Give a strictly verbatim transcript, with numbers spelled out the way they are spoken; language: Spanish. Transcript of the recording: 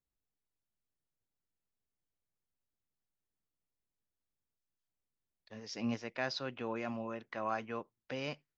Entonces, en ese caso, yo voy a mover caballo B